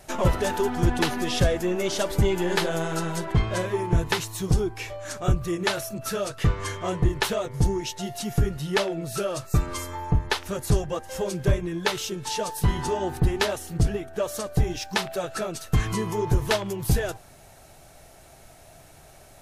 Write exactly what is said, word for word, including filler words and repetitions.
Auf der Tod wird uns bescheiden, ich hab's dir gesagt. Erinner dich zurück an den ersten Tag, an den Tag, wo ich dir tief in die Augen sah. Verzaubert von deinen Lächeln, Schatz, Liebe auf den ersten Blick, das hatte ich gut erkannt. Mir wurde warm ums Herz.